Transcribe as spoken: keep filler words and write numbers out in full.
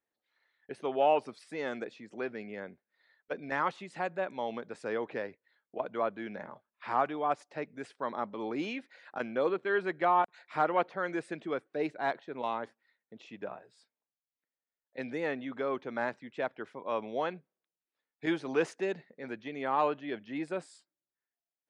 It's the walls of sin that she's living in. But now she's had that moment to say, okay, what do I do now? How do I take this from I believe, I know that there is a God, how do I turn this into a faith action life? And she does. And then you go to Matthew chapter one, who's listed in the genealogy of Jesus?